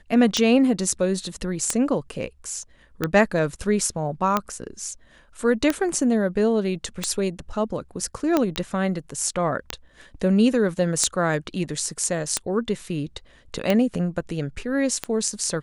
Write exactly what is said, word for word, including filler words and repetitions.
Emma Jane had disposed of three single cakes, Rebecca of three small boxes, for a difference in their ability to persuade the public was clearly defined at the start, though neither of them ascribed either success or defeat to anything but the imperious force of circumstances.